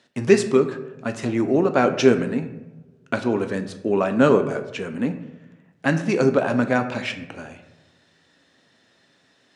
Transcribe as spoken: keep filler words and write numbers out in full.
In this book, I tell you all about Germany, at all events all I know about Germany, and the Oberammergau Passion Play.